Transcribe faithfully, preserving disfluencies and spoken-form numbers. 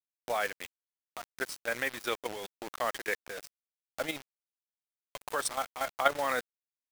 apply to me. This, and maybe Zilkha will, will contradict this. I mean, of course, I, I, I want to